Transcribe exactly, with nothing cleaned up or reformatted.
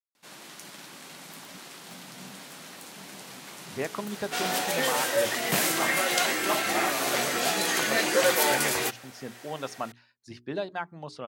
Wer Kommunikationskinder mag, ohne dass man sich Bilder merken muss, sondern